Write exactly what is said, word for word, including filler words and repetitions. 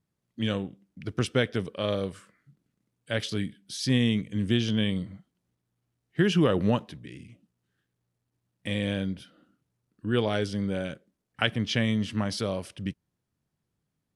you know, the perspective of actually seeing, envisioning, here's who I want to be, and realizing that I can change myself to be